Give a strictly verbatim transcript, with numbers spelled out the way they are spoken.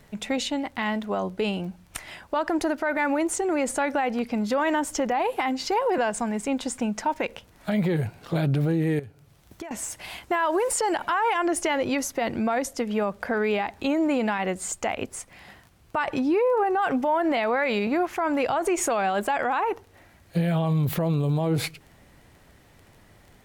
Nutrition and well-being. Welcome to the program, Winston. We are so glad you can join us today and share with us on this interesting topic. Thank you. Glad to be here. Yes. Now, Winston, I understand that you've spent most of your career in the United States, but you were not born there, were you? You were from the Aussie soil, is that right? Yeah, I'm from the most